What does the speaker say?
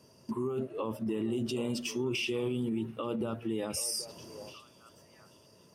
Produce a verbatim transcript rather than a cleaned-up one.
Growth of the legends through sharing with other players.